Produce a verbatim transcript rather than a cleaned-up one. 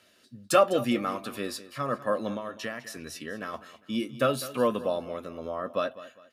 double the amount of his counterpart, Lamar Jackson, this year. Now, he does throw the ball more than Lamar, but